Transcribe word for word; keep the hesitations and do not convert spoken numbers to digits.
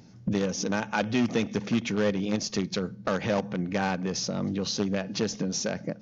this. And I, I do think the Future Ready Institutes are, are helping guide this. Um, you'll see that just in a second.